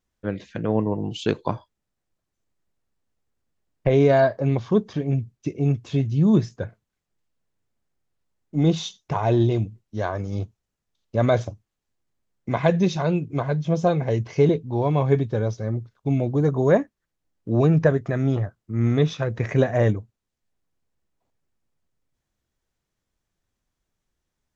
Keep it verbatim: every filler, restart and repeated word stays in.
من الفنون والموسيقى. هي المفروض انتروديوس ده، مش تعلمه يعني. يعني مثلا ما حدش عند ما حدش مثلا هيتخلق جواه موهبة الرسم، يعني ممكن تكون موجودة جواه وانت بتنميها، مش هتخلقها له.